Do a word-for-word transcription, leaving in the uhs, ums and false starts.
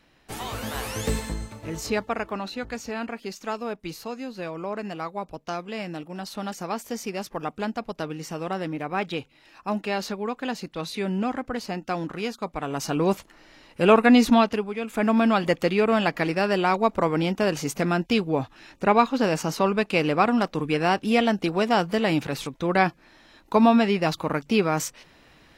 El CIAPA reconoció que se han registrado episodios de olor en el agua potable en algunas zonas abastecidas por la planta potabilizadora de Miravalle, aunque aseguró que la situación no representa un riesgo para la salud. El organismo atribuyó el fenómeno al deterioro en la calidad del agua proveniente del sistema antiguo, trabajos de desasolve que elevaron la turbiedad y a la antigüedad de la infraestructura. Como medidas correctivas,